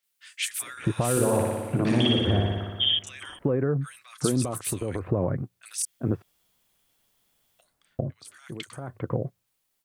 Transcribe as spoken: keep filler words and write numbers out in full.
She fired off in a moment of panic. Later, her inbox was overflowing, and the it was practical.